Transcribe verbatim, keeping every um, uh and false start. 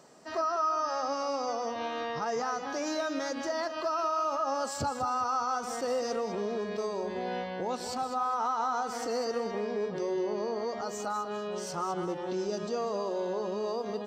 को हयाती में जेको सवा से रहूंदो वो सवा से रहूंदो असां सां मिटीअ जो